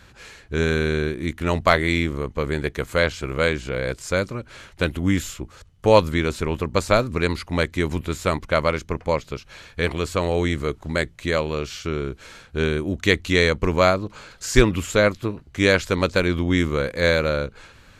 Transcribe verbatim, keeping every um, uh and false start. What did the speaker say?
uh, e que não paga I V A para vender cafés, cerveja, etcétera. Portanto, isso pode vir a ser ultrapassado. Veremos como é que a votação, porque há várias propostas em relação ao I V A, como é que elas, uh, uh, o que é que é aprovado, sendo certo que esta matéria do I V A era